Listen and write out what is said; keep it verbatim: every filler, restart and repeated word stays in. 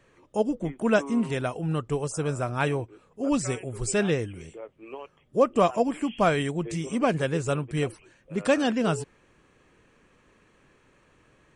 okuguqula indlela umnotho osebenza ngayo ukuze uvuselelwe. Kodwa okuhluphayo yikuthi ibandla le ZANU P F likhanya lingazi